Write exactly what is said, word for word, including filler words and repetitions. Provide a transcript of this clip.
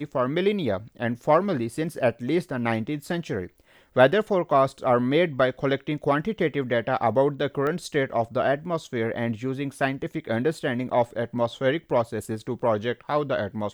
for millennia and formally since at least the nineteenth century. Weather forecasts are made by collecting quantitative data about the current state of the atmosphere and using scientific understanding of atmospheric processes to project how the atmosphere